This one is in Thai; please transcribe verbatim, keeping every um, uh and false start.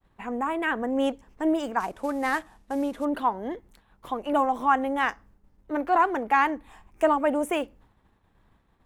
ทำได้นะมันมีมันมีอีกหลายทุนนะมันมีทุนของของอีกโรงละครนึงอ่ะมันก็รับเหมือนกันแกลองไปดูสิ